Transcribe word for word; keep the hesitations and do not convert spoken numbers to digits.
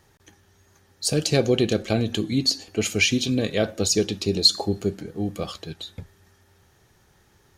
Seither wurde der Planetoid durch verschiedene erdbasierte Teleskope beobachtet.